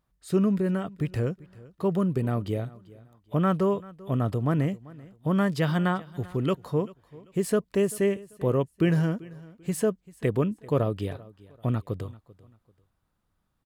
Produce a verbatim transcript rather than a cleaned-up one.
ᱥᱩᱱᱩᱢ ᱨᱮᱱᱟᱜ ᱯᱤᱴᱷᱟᱹ ᱠᱚᱵᱚᱱ ᱵᱮᱱᱟᱣ ᱜᱮᱭᱟ ᱾ ᱚᱱᱟᱫᱚ ᱚᱱᱟᱫᱚ ᱢᱟᱱᱮ ᱚᱱᱟ ᱡᱟᱦᱟᱱᱟᱜ ᱩᱯᱚᱞᱚᱠᱠᱷᱚ ᱦᱤᱥᱟᱹᱵ ᱛᱮ ᱥᱮ ᱯᱚᱨᱚᱵᱽ ᱯᱤᱬᱦᱟᱹ ᱦᱤᱥᱟᱹᱵ ᱛᱮᱵᱚᱱ ᱠᱚᱨᱟᱣ ᱜᱮᱭᱟ ᱚᱱᱟ ᱠᱚᱫᱚ ᱾